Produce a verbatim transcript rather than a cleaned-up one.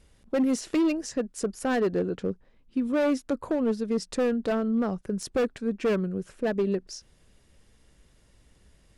When his feelings had subsided a little, he raised the corners of his turned-down mouth and spoke to the German with flabby lips.